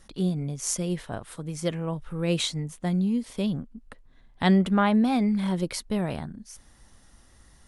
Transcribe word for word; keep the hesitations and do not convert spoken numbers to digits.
in is safer for these little operations than you think, and my men have experience.